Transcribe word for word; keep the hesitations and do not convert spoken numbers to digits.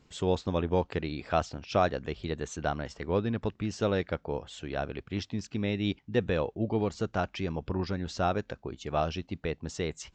su osnovali Voker i Hasan Šalja dve hiljade sedamnaeste. godine, potpisala je, kako su javili prištinski mediji, debeo ugovor sa Tačijem o pružanju saveta koji će važiti pet meseci.